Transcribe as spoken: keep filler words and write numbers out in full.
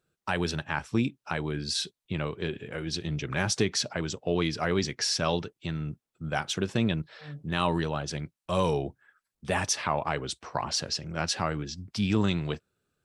I was an athlete. I was, you know, I was in gymnastics. I was always, I always excelled in that sort of thing. And mm. now realizing, oh, that's how I was processing. That's how I was dealing with